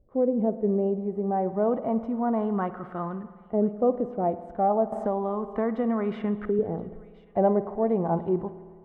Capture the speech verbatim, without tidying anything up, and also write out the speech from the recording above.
Recording has been made using my Rode N T one A microphone and Focusrite Scarlett Solo third generation preamp, and I'm recording on Ableton.